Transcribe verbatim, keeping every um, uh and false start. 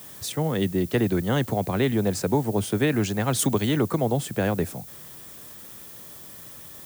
et des Calédoniens. Et pour en parler, Lionel Szabó, vous recevez le général Soubrier, le commandant supérieur défense.